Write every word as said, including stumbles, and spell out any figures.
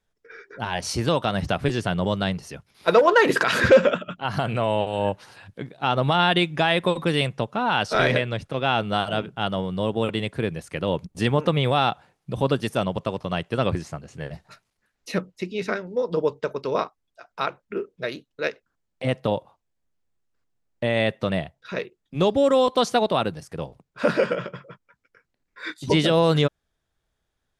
あ、静岡の人は富士山登んないんですよ。あ、登んないですか？あのー、あの周り外国人とか周辺の人がなら、はい、あの登りに来るんですけど、地元民はほど実は登ったことないっていうのが富士山ですね。じゃあ関根さんも登ったことはあるないないえっとえー、っとね、はい、登ろうとしたことはあるんですけど事情によ